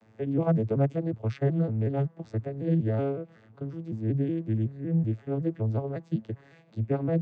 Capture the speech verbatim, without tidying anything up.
Il y aura des tomates l'année prochaine, mais là, pour cette année, il y a, comme je vous disais, des, des légumes, des fleurs, des plantes aromatiques qui permettent